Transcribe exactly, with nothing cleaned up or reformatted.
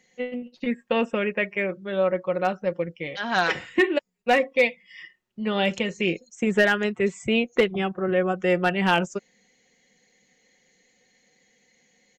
Es chistoso ahorita que me lo recordaste porque Ajá. la verdad es que no, es que sí, sinceramente sí tenía problemas de manejar su